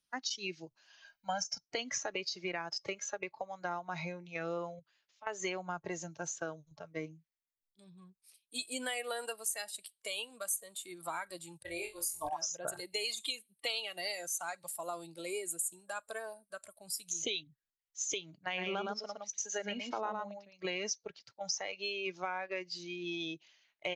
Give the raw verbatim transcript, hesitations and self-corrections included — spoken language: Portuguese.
ativo, mas tu tem que saber te virar, tu tem que saber comandar uma reunião, fazer uma apresentação também. Uhum. E, e na Irlanda você acha que tem bastante vaga de emprego assim, para brasileiro? Desde que tenha, né, saiba falar o inglês, assim, dá para dá para conseguir. Sim, sim. Na, na Irlanda você não precisa nem falar muito inglês, porque tu consegue vaga de... É,